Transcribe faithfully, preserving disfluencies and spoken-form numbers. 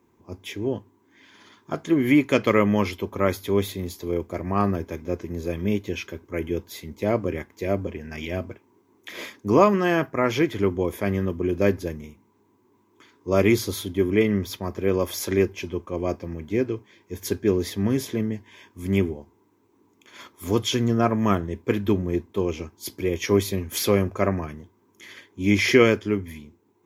От чего? От любви, которая может украсть осень из твоего кармана, и тогда ты не заметишь, как пройдет сентябрь, октябрь и ноябрь. Главное — прожить любовь, а не наблюдать за ней. Лариса с удивлением смотрела вслед чудаковатому деду и вцепилась мыслями в него. Вот же ненормальный, придумает тоже, спрячь осень в своем кармане. Еще и от любви.